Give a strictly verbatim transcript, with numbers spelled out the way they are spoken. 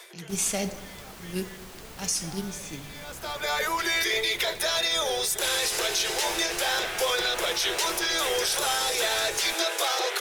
Il décède le à son domicile. Ты никогда не узнаешь, почему мне так больно, почему ты ушла, я один на балконе.